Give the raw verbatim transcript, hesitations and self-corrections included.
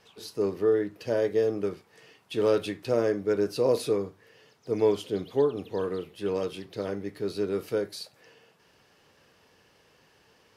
It's the very tag end of geologic time, but it's also the most important part of geologic time because it affects